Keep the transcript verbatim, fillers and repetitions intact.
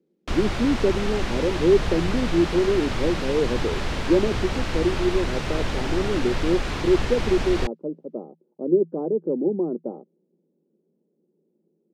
વીસમી સદીના આરંભે તંબુ જૂથોનો ઉદ્ભવ થયો હતો, જેમાં ટિકિટ ખરીદીને આવતા સામાન્ય લોકો પ્રેક્ષક રૂપે દાખલ થતા અને કાર્યક્રમો માણતા.